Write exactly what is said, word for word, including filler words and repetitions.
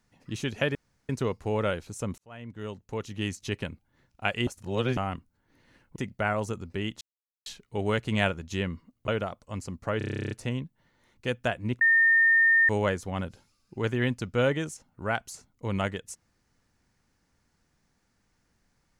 You should head into a Porto for some flame-grilled Portuguese chicken. I eat a lot of the time. Stick barrels at the beach or working out at the gym. Load up on some protein. Get that nick you've always wanted. Whether you're into burgers, wraps, or nuggets.